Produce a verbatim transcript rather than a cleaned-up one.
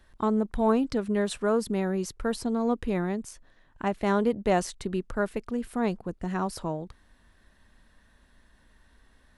On the point of Nurse Rosemary's personal appearance, I found it best to be perfectly frank with the household.